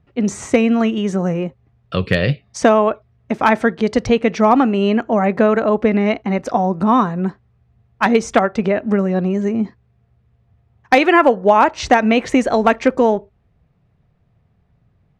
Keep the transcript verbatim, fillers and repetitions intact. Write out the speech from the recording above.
insanely easily. Okay. So if I forget to take a Dramamine or I go to open it and it's all gone, I start to get really uneasy. I even have a watch that makes these electrical